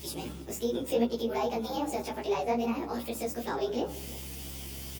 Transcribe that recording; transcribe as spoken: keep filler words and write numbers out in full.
इसमें उसकी फिर मिट्टी की गुड़ाई करनी है, उसे अच्छा फर्टिलाइजर देना है और फिर से उसको फ्लावरिंग के